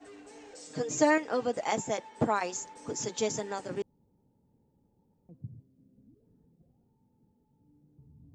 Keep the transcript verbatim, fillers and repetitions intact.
Concern over the asset price could suggest another reason.